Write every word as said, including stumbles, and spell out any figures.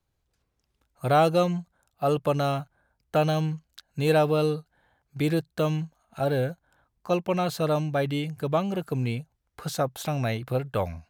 रागम, अल्पना, तनम, निरावल, विरुत्तम आरो कल्पनास्वरम बायदि गोबां रोखोमनि फोसाबस्रांनायफोर दं।